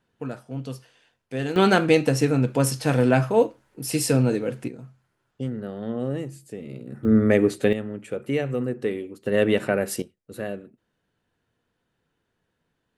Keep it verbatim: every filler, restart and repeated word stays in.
película juntos, pero en un ambiente así donde puedes echar relajo, sí suena divertido. Y no, este, me gustaría mucho. ¿A ti a dónde te gustaría viajar así? O sea,